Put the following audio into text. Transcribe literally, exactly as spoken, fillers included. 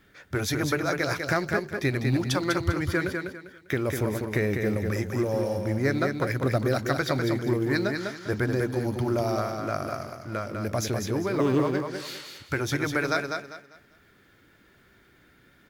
Pero sí que es verdad que las campers tienen muchas menos permisiones que los, que, que los vehículos viviendas. Por ejemplo, también las campers son vehículos viviendas, depende de cómo tú la, la, la, le pases la I T V, lo que Pero sí que es verdad